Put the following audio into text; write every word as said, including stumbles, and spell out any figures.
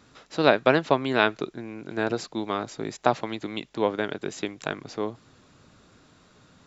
So like, but then for me, like, I'm to, in another school mah, so it's tough for me to meet two of them at the same time also.